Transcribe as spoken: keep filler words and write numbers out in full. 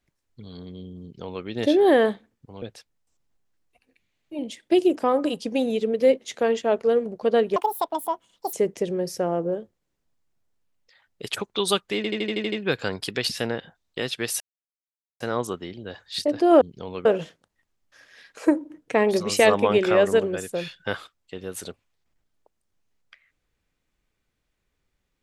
Hmm, Değil olabilir. mi? Evet. İlginç. Peki kanka iki bin yirmide çıkan şarkıların bu kadar gerçek hissettirmesi abi. E çok da uzak değil be kanki. Beş sene. Geç beş sene az da değil de E işte. doğru. Hmm, olabilir. Kanka bir Z- şarkı Zaman geliyor. Hazır kavramı garip. mısın? Heh, gel hazırım.